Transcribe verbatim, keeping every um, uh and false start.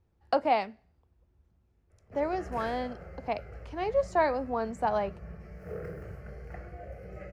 Okay. There was one... Okay, can I just start with ones that, like...